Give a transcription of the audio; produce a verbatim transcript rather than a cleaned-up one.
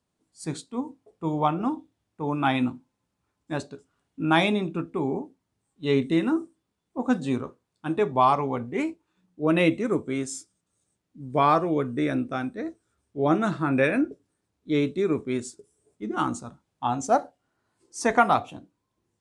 Six two two one two nine next nine into two eighteen ఒక zero అంటే బారు వడ్డీ one eighty rupees. బారు వడ్డీ ఎంత అంటే one hundred and eighty rupees. ఇది ఆన్సర్. Answer second option.